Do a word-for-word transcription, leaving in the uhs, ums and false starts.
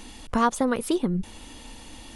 Perhaps I might see him.